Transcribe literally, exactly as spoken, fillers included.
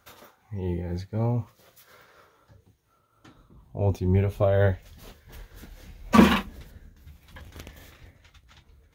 There you guys go. Old humidifier.